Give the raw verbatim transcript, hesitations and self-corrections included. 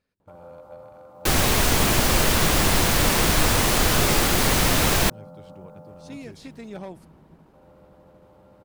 Even tussendoor. Zie je, het zit in je hoofd.